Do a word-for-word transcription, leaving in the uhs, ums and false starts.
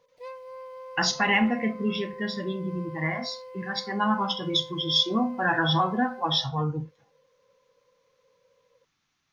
Esperem que aquest projecte esdevingui d'interès i restem a la vostra disposició per a resoldre qualsevol dubte.